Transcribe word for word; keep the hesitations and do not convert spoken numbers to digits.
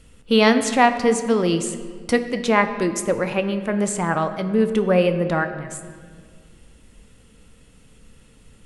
He unstrapped his valise, took the jackboots that were hanging from the saddle, and moved away in the darkness.